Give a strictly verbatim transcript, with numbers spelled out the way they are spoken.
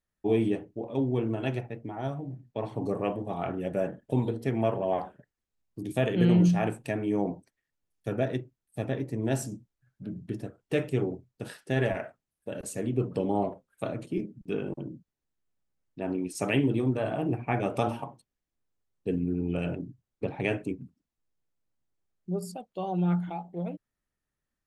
وأول ما نجحت معاهم راحوا جربوها على اليابان قنبلتين مرة واحدة. الفرق بينهم مش امم عارف كام يوم. فبقت فبقت الناس ب- بتبتكر وتخترع في أساليب الدمار. فأكيد يعني سبعين مليون ده أقل حاجة تلحق بال- بالحاجات دي. بالظبط، اه معك حق.